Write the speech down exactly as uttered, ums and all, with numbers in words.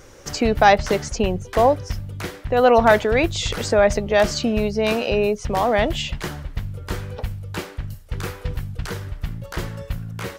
two five sixteenths bolts. They're a little hard to reach, so I suggest you using a small wrench.